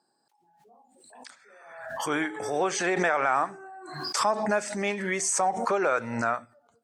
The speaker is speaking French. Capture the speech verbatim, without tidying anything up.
Rue Roger Merlin, trente-neuf mille huit cents Colonne